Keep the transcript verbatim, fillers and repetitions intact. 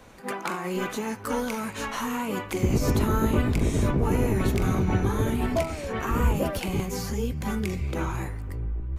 Are you Jekyll or Hyde this time? Where's my mind? I can't sleep in the dark.